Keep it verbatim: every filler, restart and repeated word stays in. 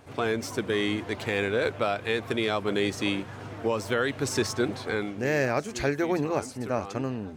plans to be the candidate, but Anthony Albanese was very persistent and 네, 아주 잘 되고 있는 것 같습니다. 저는